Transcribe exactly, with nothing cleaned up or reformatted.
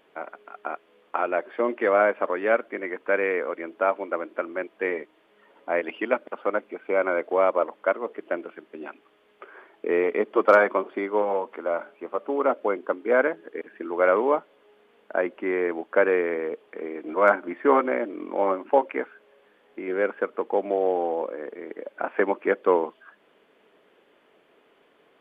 a, a, a la acción que va a desarrollar tiene que estar eh, orientada fundamentalmente a elegir las personas que sean adecuadas para los cargos que están desempeñando. Eh, esto trae consigo que las jefaturas pueden cambiar, eh, sin lugar a dudas. Hay que buscar eh, eh, nuevas visiones, nuevos enfoques y ver, cierto, cómo eh, hacemos que esto